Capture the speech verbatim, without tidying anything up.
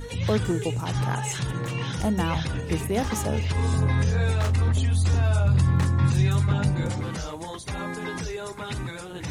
or Google Podcasts. And now, here's the episode.